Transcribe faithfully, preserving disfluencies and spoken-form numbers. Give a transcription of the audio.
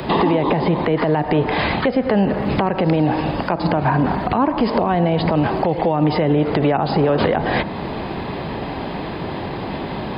hyviä käsitteitä läpi. Ja sitten tarkemmin katsotaan vähän arkistoaineiston kokoamiseen liittyviä asioita. Ja